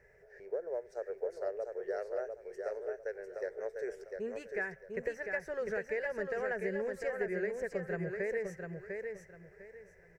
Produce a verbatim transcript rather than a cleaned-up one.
Y bueno, vamos a reforzarla, apoyarla, apoyarla en el diagnóstico. Indica que tras el caso Luz Raquel aumentaron las denuncias de violencia contra mujeres.